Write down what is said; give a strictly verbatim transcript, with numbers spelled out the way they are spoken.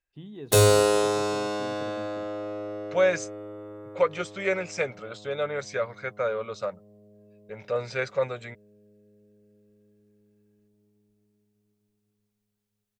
Sí, eso es cierto, eso es cierto, interesante. Pues cua- yo estudié en el centro, yo estudié en la Universidad Jorge Tadeo Lozano. Entonces, cuando yo